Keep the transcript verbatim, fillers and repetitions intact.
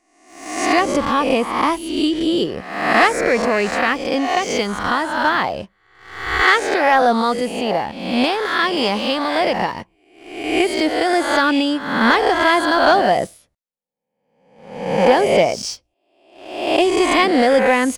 Streptococcus S E E, respiratory tract infections caused by Aspergillus multicida, Mannheimia hemolytica, Histophilus somni, Mycoplasma bovis. Dosage: eight to ten milligrams